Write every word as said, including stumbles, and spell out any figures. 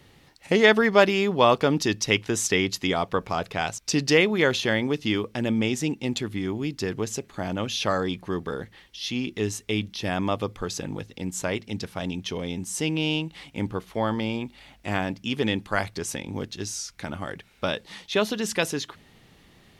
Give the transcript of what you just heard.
Hey everybody, welcome to Take the Stage, the Opera Podcast. Today we are sharing with you an amazing interview we did with soprano Shari Gruber. She is a gem of a person with insight into finding joy in singing, in performing, and even in practicing, which is kind of hard. But she also discusses